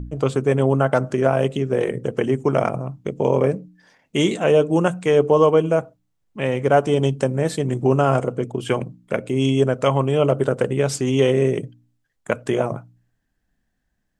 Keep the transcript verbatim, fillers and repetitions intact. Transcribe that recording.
Entonces tiene una cantidad X de, de películas que puedo ver. Y hay algunas que puedo verlas eh, gratis en internet sin ninguna repercusión. Que aquí en Estados Unidos la piratería sí es castigada.